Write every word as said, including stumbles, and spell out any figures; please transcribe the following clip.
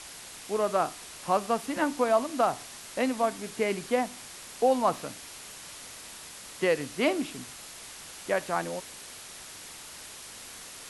burada fazlasıyla koyalım da en ufak bir tehlike olmasın deriz değil mi şimdi? Gerçi hani o